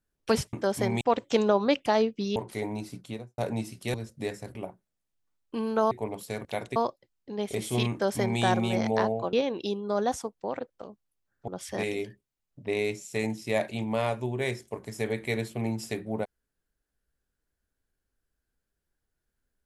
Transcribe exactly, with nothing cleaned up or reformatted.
Pues entonces, Mi- porque no me cae bien, Porque ni siquiera, ni siquiera de hacerla, no de conocer, Carte, es un necesito sentarme a mínimo comer bien y no la soporto conocerla. de, de esencia y madurez, porque se ve que eres una insegura.